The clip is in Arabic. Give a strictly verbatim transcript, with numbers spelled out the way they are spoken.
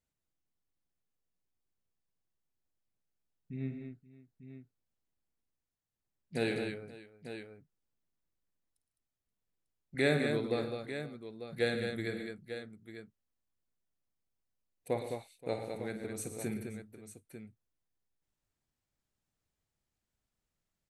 مم. ايوه ايوه. جامد والله، جامد والله، جامد بجد، جامد بجد. تحفة تحفة بجد، بسطتني.